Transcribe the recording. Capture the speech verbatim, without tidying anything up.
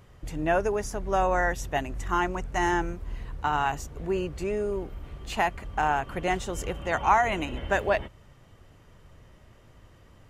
To know the whistleblower, spending time with them. Uh, we do check uh, credentials if there are any. But what